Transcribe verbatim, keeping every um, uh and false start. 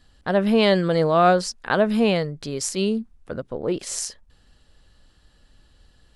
Out of hand, Moneylaws. Out of hand, do you see? For the police.